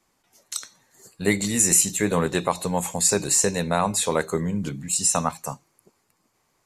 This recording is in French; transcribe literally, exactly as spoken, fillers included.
L'église est située dans le département français de Seine-et-Marne, sur la commune de Bussy-Saint-Martin.